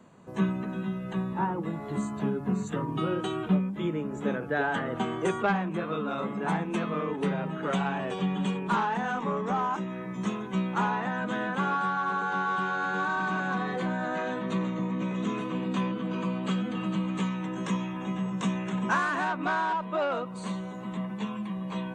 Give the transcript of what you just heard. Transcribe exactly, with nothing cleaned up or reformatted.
I won't disturb the slumber of feelings that have died. If I never loved, I never would have cried. I am a rock, I am an island. I have my books,